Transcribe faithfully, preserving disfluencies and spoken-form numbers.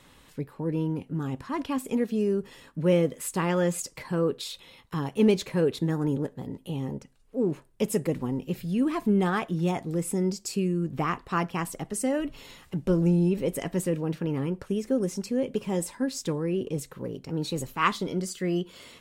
recording my podcast interview with stylist, coach, uh, image coach, Melanie Lippman. And ooh, it's a good one. If you have not yet listened to that podcast episode, I believe it's episode one twenty-nine, please go listen to it because her story is great. I mean, she has a fashion industry